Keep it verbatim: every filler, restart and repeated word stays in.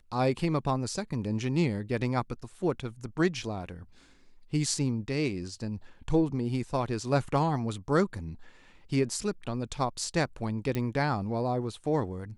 I came upon the second engineer getting up at the foot of the bridge ladder. He seemed dazed, and told me he thought his left arm was broken. He had slipped on the top step when getting down while I was forward.